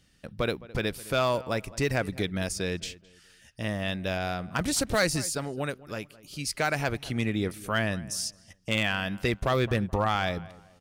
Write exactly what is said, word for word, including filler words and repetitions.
but it but it felt like it did have a good message. And um, I'm just surprised that someone one of, like he's got to have a community of friends, and they've probably been bribed